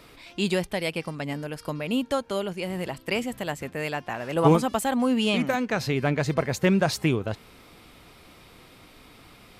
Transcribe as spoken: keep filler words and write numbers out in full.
Y yo estaré aquí acompanyant-los con Benito todos los días desde las tres hasta las siete de la tarde. Lo vamos a pasar muy bien. I tant que sí, i tant que sí, perquè estem d'estiu.